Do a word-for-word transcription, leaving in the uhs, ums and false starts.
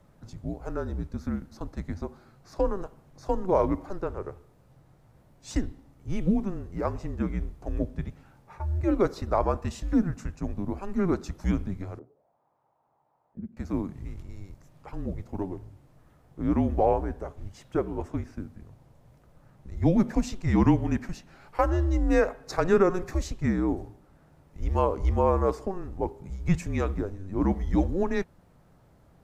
가지고 하나님의 뜻을 선택해서 선은 선과 악을 판단하라. 신, 이 모든 양심적인 덕목들이 한결같이 남한테 신뢰를 줄 정도로 한결같이 구현되게 하라. 이렇게 해서 이, 이 항목이 돌아가요. 여러분 마음에 딱 이 십자가가 서 있어야 돼요. 요게 표식이에요. 여러분의 표식. 하느님의 자녀라는 표식이에요. 이마, 이마나 손 막 이게 중요한 게 아니에요. 여러분 영혼의